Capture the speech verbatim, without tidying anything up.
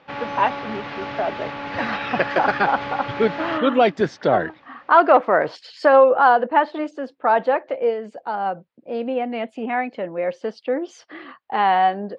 The Passion Issues Project. Who'd, who'd like to start? I'll go first. So uh, the Passionistas Project is uh, Amy and Nancy Harrington. We are sisters, and